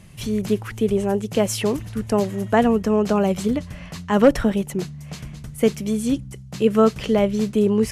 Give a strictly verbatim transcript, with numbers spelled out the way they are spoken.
puis d'écouter les indications tout en vous baladant dans la ville à votre rythme. Cette visite évoque la vie des mousquetaires